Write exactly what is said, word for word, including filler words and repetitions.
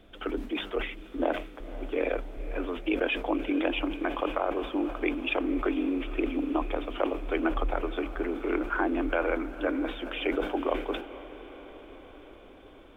fölött biztos, mert ugye ez az éves kontingens, amit meghatározunk, végül is a munkahogyi minisztériumnak ez a feladat, hogy meghatározza, hogy körülbelül hány emberre lenne szükség a foglalkoztatásra.